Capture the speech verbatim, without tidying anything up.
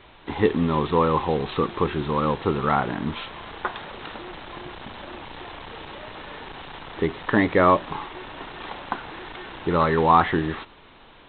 hitting those oil holes so it pushes oil to the rod ends. Take your crank out, get all your washers, your